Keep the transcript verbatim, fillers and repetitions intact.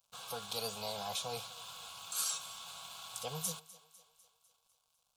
forget his name, actually.